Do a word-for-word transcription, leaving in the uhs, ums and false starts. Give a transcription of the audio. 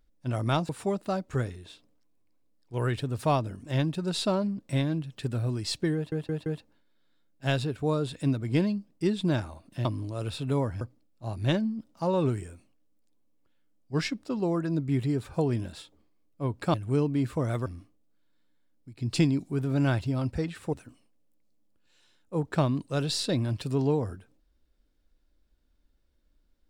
and our mouth will forth thy praise. Glory to the Father, and to the Son, and to the Holy Spirit, as it was in the beginning, is now, and come, let us adore him. Amen. Alleluia. Worship the Lord in the beauty of holiness. O come, and will be forever. We continue with the Venite on page four. O come, let us sing unto the Lord.